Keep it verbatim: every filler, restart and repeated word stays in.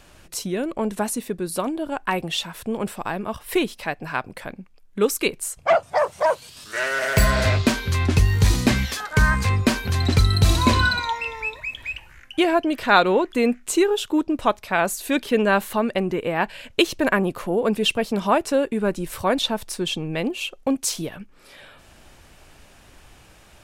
Tieren und was sie für besondere Eigenschaften und vor allem auch Fähigkeiten haben können. Los geht's! Ihr hört Mikado, den tierisch guten Podcast für Kinder vom N D R. Ich bin Anniko und wir sprechen heute über die Freundschaft zwischen Mensch und Tier.